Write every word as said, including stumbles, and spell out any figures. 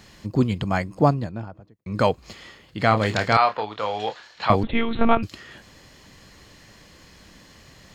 官員同埋軍人咧係發出警告。而家為大家報道頭條新聞。